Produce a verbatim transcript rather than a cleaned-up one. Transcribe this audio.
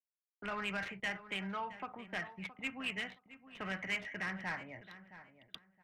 La universitat té nou facultats distribuïdes sobre tres grans àrees.